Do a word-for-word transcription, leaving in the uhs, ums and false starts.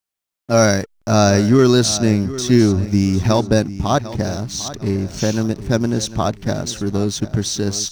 All right. Uh, you are listening to the Hellbent Podcast, a femi- feminist podcast for those who persist